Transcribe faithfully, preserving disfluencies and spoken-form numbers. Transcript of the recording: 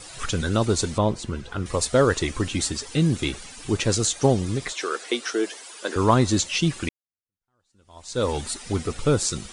Often another's advancement and prosperity produces envy, which has a strong mixture of hatred and arises chiefly from the comparison of ourselves with the person.